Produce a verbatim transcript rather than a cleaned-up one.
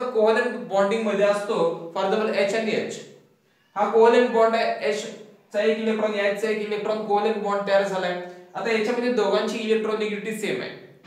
Covalent bonding मध्ये असतो. For example H आणि H हा कोव्हॅलेंट बॉन्ड आहे. H चा एक इलेक्ट्रॉन H चा एक इलेक्ट्रॉन कोव्हॅलेंट बॉन्ड तयार झालाय. आता याच्यामध्ये दोघांची इलेक्ट्रॉनिगेटिव्हिटी सेम आहे.